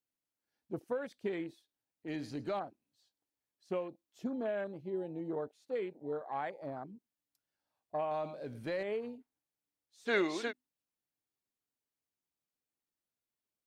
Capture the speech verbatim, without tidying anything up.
The first case is the guns. So two men here in New York State, where I am, um, they sued